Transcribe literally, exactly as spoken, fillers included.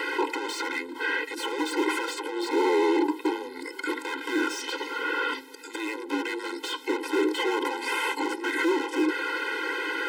What they're saying is most of the festivals are um, against the embodiment of the Torah of the Creator.